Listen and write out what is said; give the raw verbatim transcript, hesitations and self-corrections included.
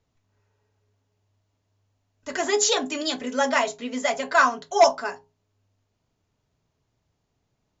Так а зачем ты мне предлагаешь привязать аккаунт Okko?